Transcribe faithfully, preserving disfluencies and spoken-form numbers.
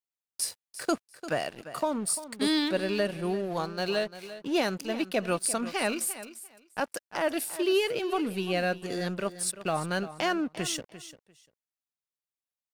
kupper, konstkupper mm. eller rån eller egentligen vilka brott som helst. Att är det fler involverade i en brottsplan än en person